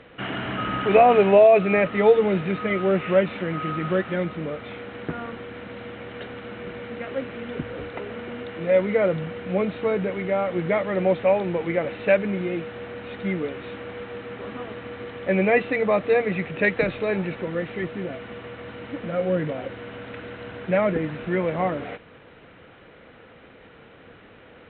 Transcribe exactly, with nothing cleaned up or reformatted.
With all the laws and that, the older ones just ain't worth registering because they break down too much. Um, you got like yeah, we got a one sled that we got. We've got rid of most all of them, but we got a seventy-eight ski whiz. Uh-huh. And the nice thing about them is you can take that sled and just go right straight through that. Not worry about it. Nowadays, it's really hard.